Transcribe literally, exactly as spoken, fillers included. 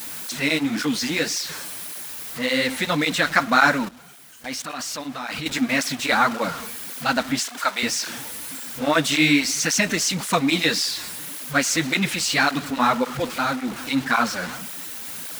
Zênio, Josias, é, finalmente acabaram a instalação da rede mestre de água lá da Pista do Cabeça, onde sessenta e cinco famílias vai ser beneficiado com água potável em casa.